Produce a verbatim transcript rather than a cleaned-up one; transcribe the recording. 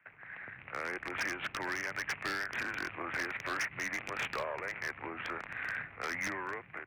Uh, it was his Korean experiences. It was his first meeting with Stalin. It was uh, uh, Europe. It